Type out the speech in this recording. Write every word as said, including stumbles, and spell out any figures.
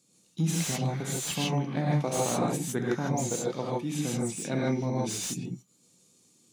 Islam has strongly emphasized the concept of decency and modesty.